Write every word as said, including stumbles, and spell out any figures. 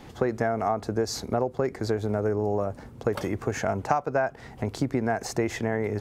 plate down onto this metal plate, because there's another little uh, plate that you push on top of that, and keeping that stationary is